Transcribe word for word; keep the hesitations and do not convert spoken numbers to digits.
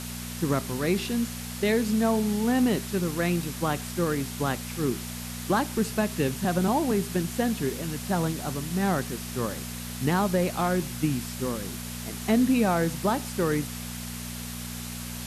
To reparations, there's no limit to the range of Black stories, Black truths. Black perspectives haven't always been centered in the telling of America's story. Now they are the story. And N P R's Black Stories